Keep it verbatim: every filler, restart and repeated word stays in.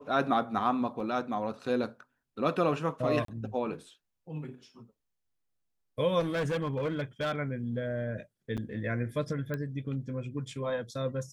قاعد مع ابن عمك ولا قاعد مع ولاد خالك. دلوقتي لو بشوفك في اي اه حته خالص. اه والله زي ما بقول لك فعلا ال ال ال- يعني الفترة اللي فاتت دي كنت مشغول شوية بسبب بس